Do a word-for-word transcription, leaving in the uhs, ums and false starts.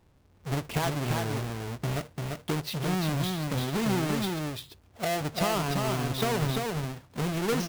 vocabulary that gets used and reused all the time. So, so when you listen